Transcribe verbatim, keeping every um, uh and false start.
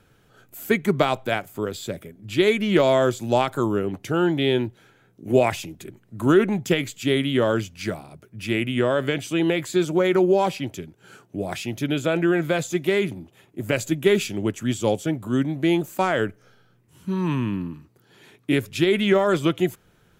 Think about that for a second. J D R's locker room turned in Washington. Gruden takes J D R's job. J D R eventually makes his way to Washington. Washington is under investigation, investigation, which results in Gruden being fired. Hmm. If J D R is looking for